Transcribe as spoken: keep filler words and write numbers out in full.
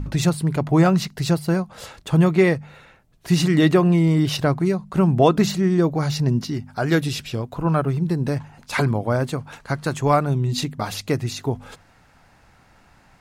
드셨습니까? 보양식 드셨어요? 저녁에 드실 예정이시라고요? 그럼 뭐 드시려고 하시는지 알려주십시오. 코로나로 힘든데 잘 먹어야죠. 각자 좋아하는 음식 맛있게 드시고